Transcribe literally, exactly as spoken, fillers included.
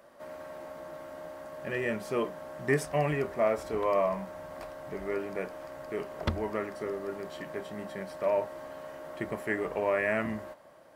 And again, so this only applies to um, the version that the WebLogic server version that you, that you need to install to configure O I M